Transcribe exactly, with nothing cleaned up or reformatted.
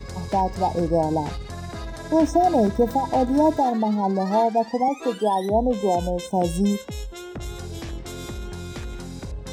وحدت و عدالت. روشنه که فعالیت در محله‌ها و کمک به جریان جامعه سازی